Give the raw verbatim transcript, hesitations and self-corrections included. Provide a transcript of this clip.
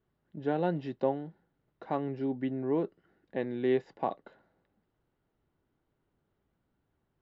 Jalan Jitong Kang Choo Bin Road and Leith Park